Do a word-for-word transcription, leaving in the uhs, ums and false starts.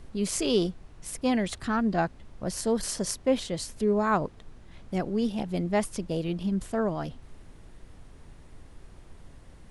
You see, Skinner's conduct was so suspicious throughout that we have investigated him thoroughly.